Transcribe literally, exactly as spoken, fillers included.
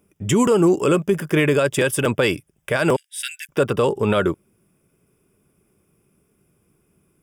జూడోను Olympic క్రీడగా చేర్చడంపై కానో సందిగ్ధతతో ఉన్నాడు.